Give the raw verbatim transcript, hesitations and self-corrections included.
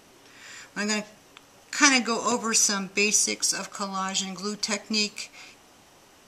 I'm going to kind of go over some basics of collage and glue technique